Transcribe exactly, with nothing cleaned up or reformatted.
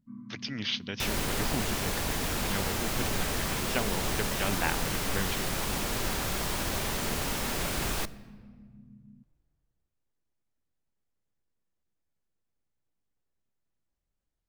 不定时的去维护这些客户，你要维护不同的客户。像我我就比较懒，我就不会去。